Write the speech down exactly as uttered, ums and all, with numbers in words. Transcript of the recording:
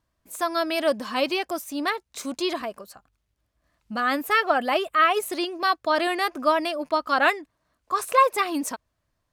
सँग मेरो धैर्यको सीमा छुटिरहेको छ। भान्साघरलाई आइस रिङ्कमा परिणत गर्ने उपकरण कसलाई चाहिन्छ?